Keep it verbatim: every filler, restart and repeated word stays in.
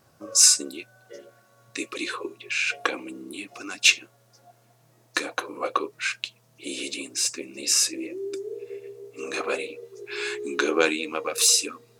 Во сне ты приходишь ко мне по ночам, как в окошке единственный свет. Говорим, говорим обо всем,